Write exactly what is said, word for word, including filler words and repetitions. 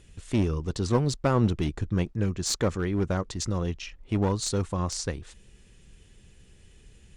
feel that as long as Bounderby could make no discovery without his knowledge, he was so far safe.